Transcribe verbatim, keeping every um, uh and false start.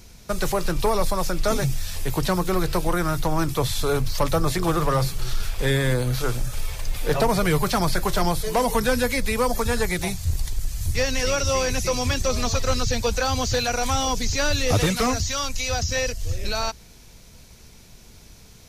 Bastante fuerte en todas las zonas centrales. Escuchamos qué es lo que está ocurriendo en estos momentos, eh, faltando cinco minutos para las... Eh, estamos amigos, escuchamos, escuchamos. Vamos con Jan Giachetti, vamos con Jan Giachetti. Bien, Eduardo, sí, sí, en estos sí, momentos sí, nosotros nos encontrábamos en la ramada oficial, en la inauguración que iba a ser la...